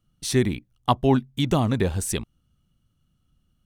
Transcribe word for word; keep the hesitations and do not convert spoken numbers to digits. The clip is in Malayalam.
ശരി അപ്പോൾ ഇതാണ് രഹസ്യം